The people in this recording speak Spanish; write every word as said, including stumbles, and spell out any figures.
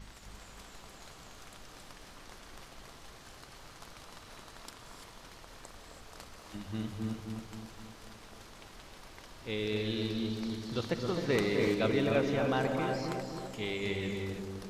El, los textos de Gabriel García Márquez, que